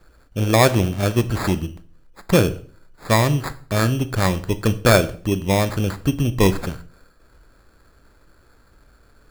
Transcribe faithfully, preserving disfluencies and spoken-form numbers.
and as they proceeded. Still, Sands and the Count were compelled to advance in a stooping posture.